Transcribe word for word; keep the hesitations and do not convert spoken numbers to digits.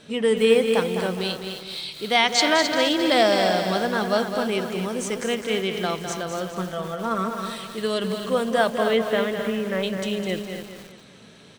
இடுதே தங்கமே. இது ஆக்சுவலாக ட்ரெயினில் முதல் நான் ஒர்க் பண்ணியிருக்கும் போது செக்ரட்டேரியட்டில் ஆஃபீஸில் ஒர்க் பண்ணுறவங்கலாம் இது ஒரு புக்கு வந்து அப்போவே செவன்டீன் நைன்டீன்